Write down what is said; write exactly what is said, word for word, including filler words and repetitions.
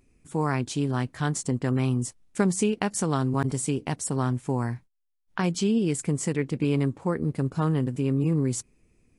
four I G like constant domains, from C epsilon one to C epsilon four. IgE is considered to be an important component of the immune response.